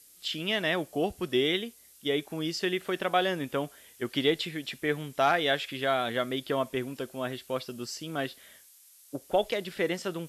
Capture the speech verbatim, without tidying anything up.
tinha, né, o corpo dele, e aí com isso ele foi trabalhando. Então, eu queria te, te perguntar, e acho que já, já meio que é uma pergunta com uma resposta do sim, mas o, qual que é a diferença de um